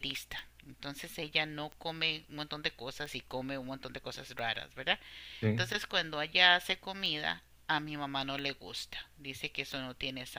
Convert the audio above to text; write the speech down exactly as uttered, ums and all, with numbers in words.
dietista. Entonces ella no come un montón de cosas y come un montón de cosas raras, ¿verdad? Sí. Entonces cuando ella hace comida, a mi mamá no le gusta. Dice que eso no tiene